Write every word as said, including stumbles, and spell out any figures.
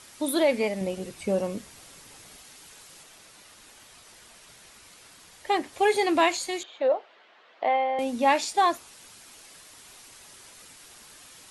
Huzur evlerinde yürütüyorum. Kanka projenin başlığı şu. Ee, yaşlı